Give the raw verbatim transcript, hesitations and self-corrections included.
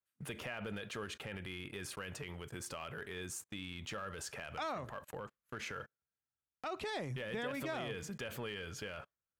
the cabin that George Kennedy is renting with his daughter is the Jarvis cabin oh. from part four, for sure. Okay, yeah, it there we go. It definitely is. It definitely is, yeah.